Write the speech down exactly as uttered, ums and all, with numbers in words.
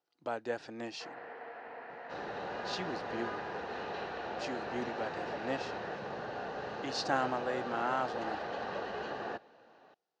by definition. She was beauty. She was beauty by definition. Each time I laid my eyes on her,